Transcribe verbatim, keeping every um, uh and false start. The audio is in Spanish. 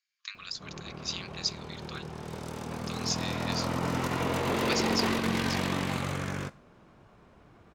tengo la suerte de que siempre ha sido virtual. Entonces, pues eso.